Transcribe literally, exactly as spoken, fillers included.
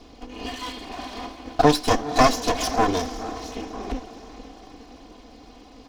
Костя, Костя в школе.